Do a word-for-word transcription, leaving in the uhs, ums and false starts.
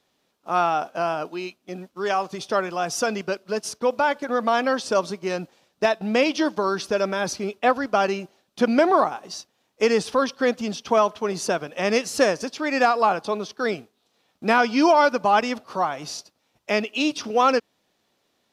Uh, uh, we, in reality, started last Sunday, but let's go back and remind ourselves again that major verse that I'm asking everybody to memorize. It is First Corinthians twelve twenty-seven, and it says, let's read it out loud. It's on the screen. Now you are the body of Christ, and each one of